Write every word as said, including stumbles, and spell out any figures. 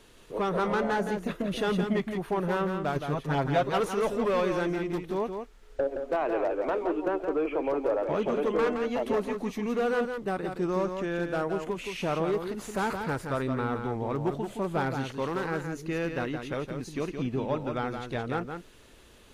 کنم هم من نزدیکتر میشم به میکروفون هم بچه‌ها تقویت. الان صدا خوبه آقای زمیری دکتر؟ بله بله من حدوداً صدای شما رو دارم. آقای دکتر من یه توضیح کوچولو دادم در ابتدا که در واقع گفت شرایط خیلی سخت هست برای مردم، حالا بخصوص ورزشکاران عزیز که در یک شرایط بسیار ایدئال به ورزش کردن